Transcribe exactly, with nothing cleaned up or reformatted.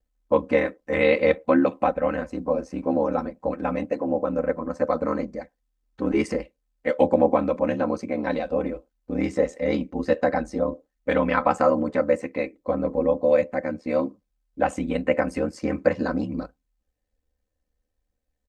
Porque eh, es por los patrones, así, por así como la, me- co- la mente como cuando reconoce patrones ya. Tú dices, eh, o como cuando pones la música en aleatorio, tú dices, hey, puse esta canción, pero me ha pasado muchas veces que cuando coloco esta canción, la siguiente canción siempre es la misma.